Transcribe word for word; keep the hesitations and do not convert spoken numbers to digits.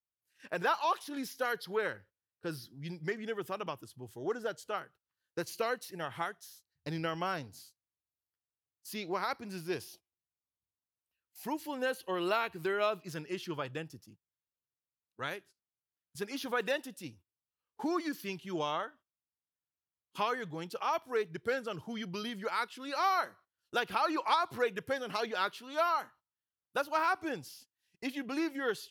And that actually starts where? Because maybe you never thought about this before. Where does that start? That starts in our hearts and in our minds. See, what happens is this. Fruitfulness or lack thereof is an issue of identity, right? It's an issue of identity. Who you think you are, how you're going to operate depends on who you believe you actually are. Like how you operate depends on how you actually are. That's what happens. If you believe you're